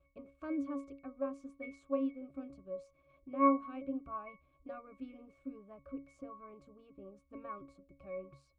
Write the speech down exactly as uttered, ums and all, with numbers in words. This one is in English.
In fantastic arras as they swayed in front of us, now hiding by, now revealing through their quicksilver interweavings the mounts of the cones.